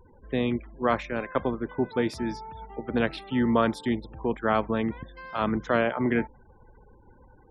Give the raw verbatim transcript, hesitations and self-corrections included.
thing, Russia, and a couple of other cool places over the next few months, doing some cool traveling. Um, and try. I'm gonna